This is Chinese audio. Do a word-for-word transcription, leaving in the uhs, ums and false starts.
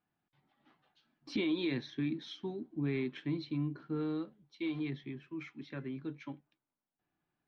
剑叶水苏为唇形科剑叶水苏属下的一个种。